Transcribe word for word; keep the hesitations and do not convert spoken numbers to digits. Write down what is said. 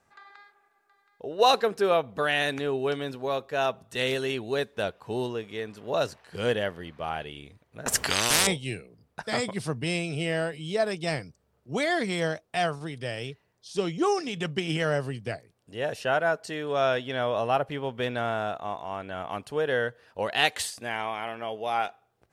Welcome to a brand new Women's World Cup Daily with the Cooligans. What's good, everybody? Let's go. Thank you. Thank you for being here yet again. We're here every day, so you need to be here every day. Yeah, shout out to, uh, you know, a lot of people have been uh, on uh, on Twitter or X now. I don't know what